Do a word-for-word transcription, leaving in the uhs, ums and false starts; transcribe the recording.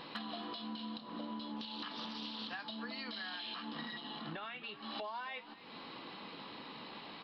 That's for you, Matt. ninety-five.